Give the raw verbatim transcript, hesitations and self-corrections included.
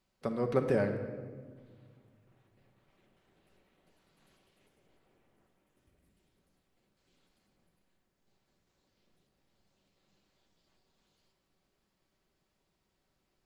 Tratando de plantear.